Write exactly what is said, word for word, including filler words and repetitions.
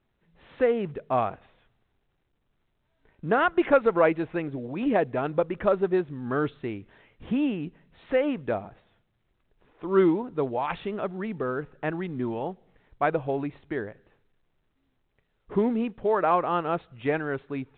saved us. Not because of righteous things we had done, but because of His mercy. He saved us through the washing of rebirth and renewal by the Holy Spirit, whom He poured out on us generously